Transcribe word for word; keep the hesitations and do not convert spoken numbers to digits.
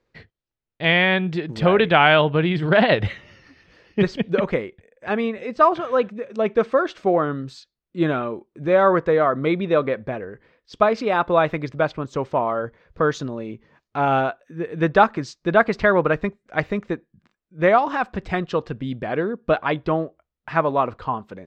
and right. Totodile, but he's red. this, okay, I mean, it's also like like the first forms, you know, they are what they are. Maybe they'll get better. Spicy Apple, I think, is the best one so far, personally. Uh, the, the duck is the duck is terrible, but I think I think that they all have potential to be better, but I don't have a lot of confidence.